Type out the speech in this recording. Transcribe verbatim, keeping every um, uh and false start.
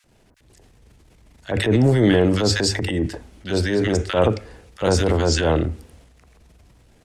Aquest moviment va ser seguit, dos dies més tard, per Azerbaidjan.